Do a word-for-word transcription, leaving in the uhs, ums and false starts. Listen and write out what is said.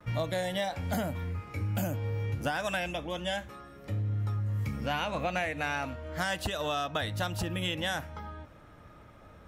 Ok nhá. Giá con này em đọc luôn nhá. Giá của con này là hai triệu bảy trăm chín mươi nghìn nhá.